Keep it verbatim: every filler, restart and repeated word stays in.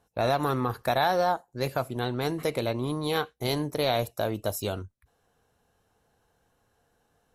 La dama enmascarada deja finalmente que la niña entre a esta habitación.